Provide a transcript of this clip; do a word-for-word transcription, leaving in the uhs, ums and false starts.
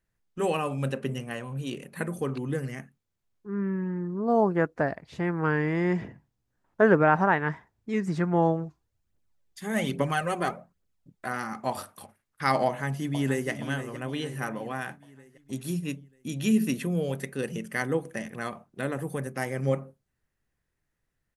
โลกเรามันจะเป็นยังไงบ้างพี่ถ้าทุกคนรู้เรื่องเนี้ยอืมโลกจะแตกใช่ไหมแล้วเหลือเวลาเท่าไหร่นะยี่สิบสี่ชั่วโมงใช่ประมาณว่าแบบอ่าออกข่าวออกทางทีวีเลยใหญ่มากแบบนักวิทยาศาสตร์บอกว่าอีกยี่สิบอีกยี่สิบสี่ชั่วโมงจะเกิดเหตุการณ์โลกแตกแล้วแล้วเราทุกคนจะตายกันหมด